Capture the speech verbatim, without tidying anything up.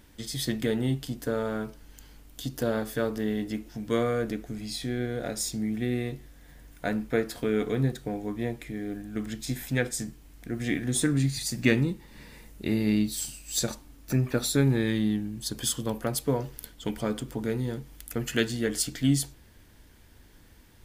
L'objectif c'est de gagner, quitte à, quitte à faire des, des coups bas, des coups vicieux, à simuler, à ne pas être euh, honnête, quoi. On voit bien que l'objectif final, c'est, l'obje- le seul objectif c'est de gagner. Et certaines personnes, euh, ça peut se trouver dans plein de sports, hein, sont prêts à tout pour gagner, hein. Comme tu l'as dit, il y a le cyclisme,